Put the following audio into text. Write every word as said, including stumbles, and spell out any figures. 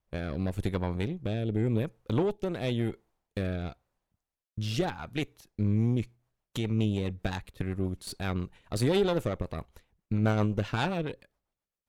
Eh, om man får tycka vad man vill, med eller om det. Låten är ju eh, jävligt mycket mer back to the roots än... Alltså jag gillade förra plattan. Men det här